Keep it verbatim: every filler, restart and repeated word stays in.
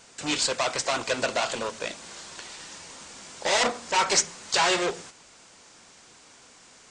कश्मीर से पाकिस्तान के अंदर दाखिल होते हैं और पाकिस्तान चाहे वो